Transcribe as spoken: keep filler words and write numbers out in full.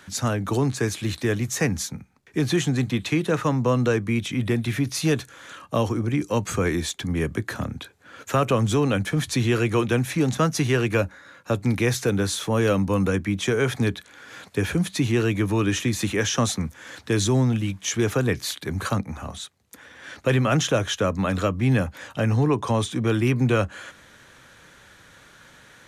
Zahl grundsätzlich der Lizenzen. Inzwischen sind die Täter vom Bondi Beach identifiziert. Auch über die Opfer ist mehr bekannt. Vater und Sohn, ein fünfzigjähriger und ein vierundzwanzigjähriger, hatten gestern das Feuer am Bondi Beach eröffnet. Der fünfzigjährige wurde schließlich erschossen. Der Sohn liegt schwer verletzt im Krankenhaus. Bei dem Anschlag starben ein Rabbiner, ein Holocaust-Überlebender